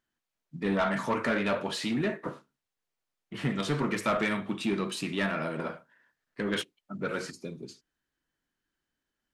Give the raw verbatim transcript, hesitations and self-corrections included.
de la mejor calidad posible. Y no sé por qué estaba pegando un cuchillo de obsidiana, la verdad. Creo que son bastante resistentes.